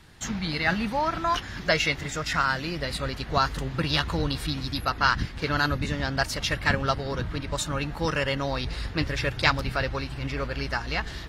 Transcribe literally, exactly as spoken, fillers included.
subire a Livorno dai centri sociali, dai soliti quattro ubriaconi figli di papà che non hanno bisogno di andarsi a cercare un lavoro e quindi possono rincorrere noi mentre cerchiamo di fare politica in giro per l'Italia.